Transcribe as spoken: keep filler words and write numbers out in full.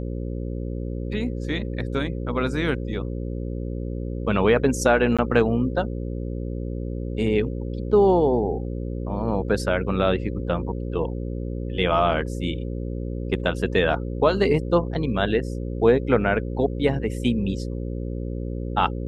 Sí, sí, estoy. Me parece divertido. Bueno, voy a pensar en una pregunta eh, un poquito, vamos a empezar con la dificultad un poquito elevada, a ver si qué tal se te da. ¿Cuál de estos animales puede clonar copias de sí mismo? A.